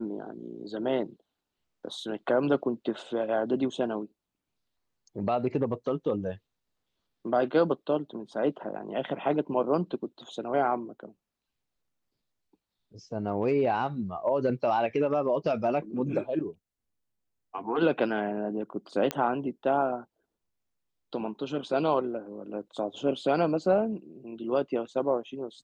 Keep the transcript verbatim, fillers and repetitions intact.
يعني زمان، بس الكلام ده كنت في اعدادي وثانوي. وبعد كده بطلت ولا ايه؟ بعد كده بطلت من ساعتها، يعني اخر حاجه اتمرنت كنت في ثانويه عامه كمان. ثانوية عامة، اه ده انت على كده بقى بقطع بقالك مدة حلوة. بقول لك انا أنا كنت ساعتها عندي بتاع تمنتاشر سنه ولا ولا تسعتاشر سنه مثلا. دلوقتي او سبعة وعشرين ولا